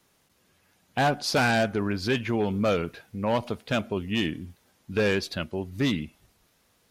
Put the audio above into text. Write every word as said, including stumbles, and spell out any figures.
Outside the residual moat north of Temple U, there is Temple V.